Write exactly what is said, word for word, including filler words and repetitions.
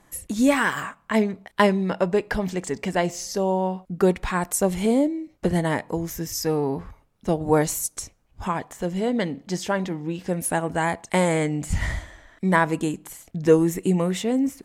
Yeah, I'm I'm a bit conflicted because I saw good parts of him, but then I also saw the worst parts of him, and just trying to reconcile that and navigate those emotions